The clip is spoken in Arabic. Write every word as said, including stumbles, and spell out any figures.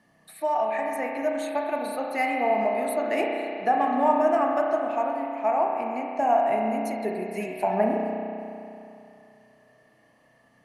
إطفاء أو حاجة زي كده مش فاكرة بالضبط يعني هو أمّا بيوصل لإيه، ده ممنوع منعًا باتًا وحرام حرام إن أنت إن أنتِ تجيديه، فاهماني؟